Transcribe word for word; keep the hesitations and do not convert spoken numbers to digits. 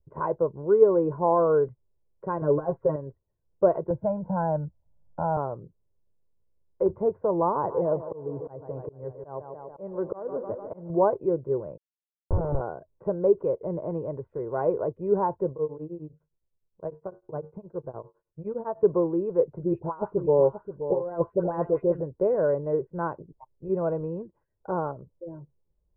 type of really hard kind of lessons. But at the same time, um, it takes a lot of belief, I think, in yourself, and regardless of in what you're doing, uh, to make it in any industry, right? Like, you have to believe, like like Tinkerbell, you have to believe it to be possible, or else the magic isn't there, and there's not, you know what I mean? Um, yeah.